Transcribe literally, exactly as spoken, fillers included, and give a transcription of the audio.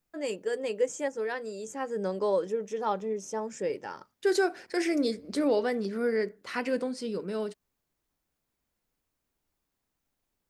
哪个哪个线索让你一下子能够就是知道这是香水的？就就就是你，就是我问你，就是它这个东西有没有